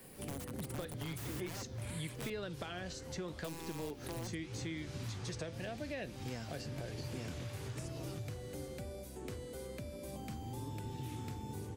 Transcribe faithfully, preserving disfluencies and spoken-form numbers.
but you it's, you feel embarrassed, too uncomfortable to, to, to just open it up again. Yeah, I suppose. Yeah.